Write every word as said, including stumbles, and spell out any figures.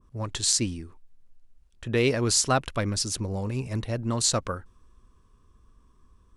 Want to see you. Today I was slapped by Missus Maloney and had no supper.